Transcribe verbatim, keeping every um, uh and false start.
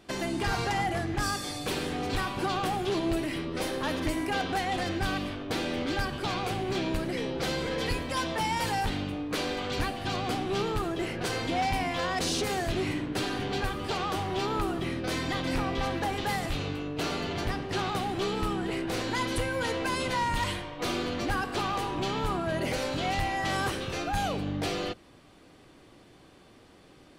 I think I better knock, knock on wood. I think I better knock, knock on wood. I think I better knock on wood. Yeah, I should knock on wood. Now come on, baby, knock on wood. Let's do it, baby. Knock on wood. Yeah. Woo.